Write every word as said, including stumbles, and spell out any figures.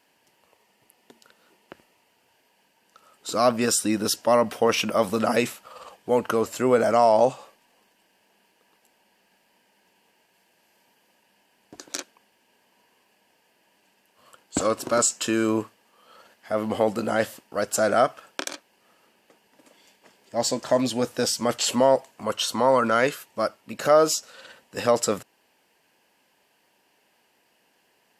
So obviously this bottom portion of the knife won't go through it at all. So it's best to have him hold the knife right side up. It also comes with this much small, much smaller knife, but because the hilt of